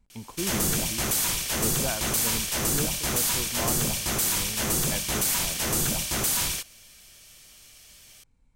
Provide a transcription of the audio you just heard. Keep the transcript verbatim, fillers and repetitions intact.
including the death of an imperial monument at this time.